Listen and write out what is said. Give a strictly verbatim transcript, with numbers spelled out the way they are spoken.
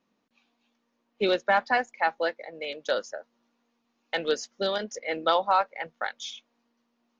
He was baptized Catholic and named Joseph, and was fluent in Mohawk and French.